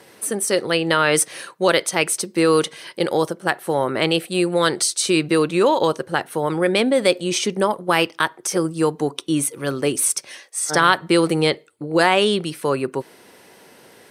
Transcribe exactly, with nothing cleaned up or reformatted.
and certainly knows what it takes to build an author platform. And if you want to build your author platform, remember that you should not wait until your book is released. Start right. building it way before your book